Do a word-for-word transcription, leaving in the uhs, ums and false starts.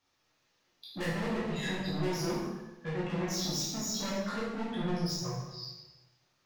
La dalle est faite en résau avec un acier spécial très haute résistance.